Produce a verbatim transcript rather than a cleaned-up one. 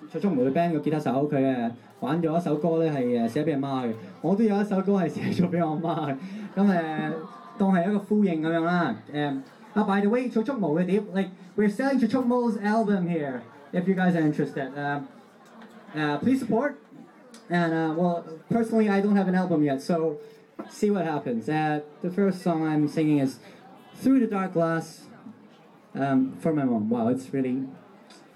蔡竹梅嘅 band 個吉他手，佢誒玩咗一首歌咧，係誒寫俾阿媽嘅。我都有一首歌係寫咗俾我阿媽嘅。咁誒當係一個呼應咁樣啦。誒啊 by the way， 蔡竹梅嘅碟 ，like we're selling 蔡竹梅 's album here. If you guys are interested, uh, uh, please support. And uh, well, personally, I don't have an album yet, so see what happens. Uh, the first song I'm singing is "Through the Dark Glass" um, for my mom. Wow, it's really.